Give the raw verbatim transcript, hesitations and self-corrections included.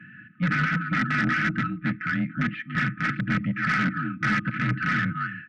You don't have to be aware of the whole victory, which can possibly be true, but at the same time,